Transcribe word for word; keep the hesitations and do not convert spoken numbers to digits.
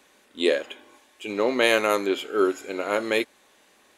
yet to no man on this earth, and I make